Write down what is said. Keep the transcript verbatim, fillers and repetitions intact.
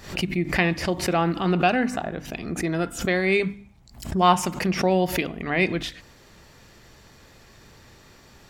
keep you kind of tilted on, on the better side of things. You know, that's very loss of control feeling, right? Which